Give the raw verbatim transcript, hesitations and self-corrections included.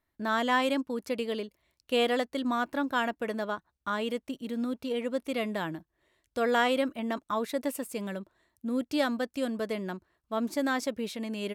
നാലായിരം പൂച്ചെടികളിൽ കേരളത്തിൽ മാത്രം കാണപ്പെടുന്നവ ആയിരത്തിഇരുന്നൂറ്റിഎഴുപത്തിരണ്ട് ആണ്. തൊള്ളായിരം എണ്ണം ഔഷധസസ്യങ്ങളും നൂറ്റിഅമ്പത്തിയൊൻപത് എണ്ണം വംശനാശഭീഷണി നേരിടുന്ന